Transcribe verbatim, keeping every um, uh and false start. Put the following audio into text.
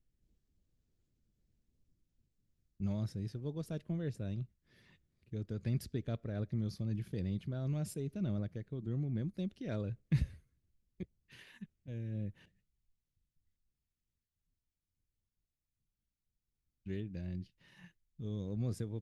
Nossa, isso eu vou gostar de conversar, hein? Que eu, eu tento explicar pra ela que meu sono é diferente, mas ela não aceita, não. Ela quer que eu durma o mesmo tempo que ela. É, verdade. Ô, ô, moça, eu vou